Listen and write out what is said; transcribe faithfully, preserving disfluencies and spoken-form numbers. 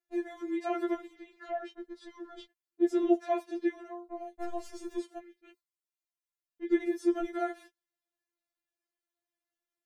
Maybe when we talk about eating cars for consumers, it's a little tough to do an overall analysis at this point. You're gonna get some money back.